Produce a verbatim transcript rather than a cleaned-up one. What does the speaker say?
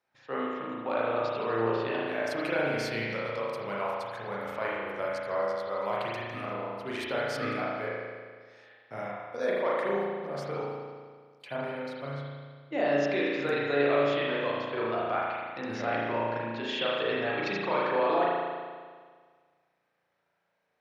From from whatever that story was, yeah. Yeah, so we can only assume that the Doctor went off to call in a favour with those guys as well, like he did the other ones. We just don't see that bit. Uh, but they're quite cool. Nice little cameo, I suppose. Yeah, it's good because they, they, I assume they got to film that back in the same block and just shoved it in there, which is quite cool. I like